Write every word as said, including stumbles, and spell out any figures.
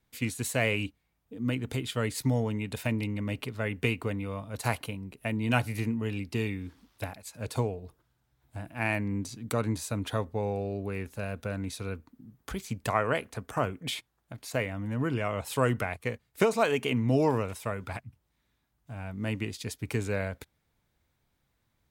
If you used to say, make the pitch very small when you're defending and make it very big when you're attacking, and United didn't really do that at all. Uh, and got into some trouble with uh, Burnley's sort of pretty direct approach, I have to say. I mean, they really are a throwback. It feels like they're getting more of a throwback. Uh, maybe it's just because uh,